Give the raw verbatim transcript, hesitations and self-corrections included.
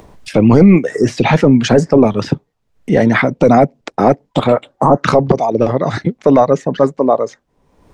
فالمهم السلحفه مش عايزه تطلع راسها، يعني حتى انا قعدت قعدت قعدت اخبط على ظهرها تطلع راسها، مش عايزه تطلع راسها.